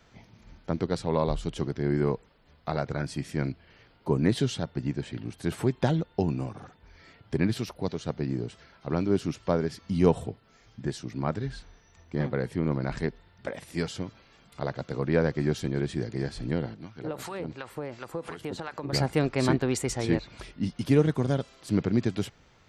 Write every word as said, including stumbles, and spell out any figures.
tanto que has hablado a las ocho que te he oído a la transición, con esos apellidos ilustres, fue tal honor tener esos cuatro apellidos, hablando de sus padres y, ojo, de sus madres, que me pareció un homenaje precioso a la categoría de aquellos señores y de aquellas señoras, ¿no? Lo fue, lo fue, lo fue preciosa la conversación que sí, mantuvisteis ayer. Sí. Y, y quiero recordar, si me permites, dos